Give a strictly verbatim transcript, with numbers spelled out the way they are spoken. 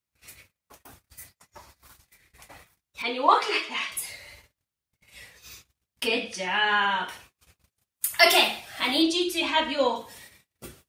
Can you walk like that? Good job. Okay, I need you to have your